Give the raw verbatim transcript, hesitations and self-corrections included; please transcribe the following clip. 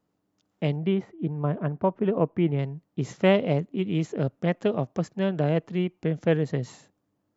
And this, in my unpopular opinion, is fair as it is a matter of personal dietary preferences.